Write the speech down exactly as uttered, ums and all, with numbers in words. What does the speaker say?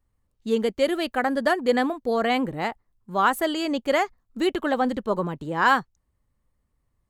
எங்க தெருவை கடந்து தான் தினமும் போறேங்கற, வாசல்லயே நிக்கற, வீட்டுக்குள்ள வந்துட்டு போக மாட்டியா?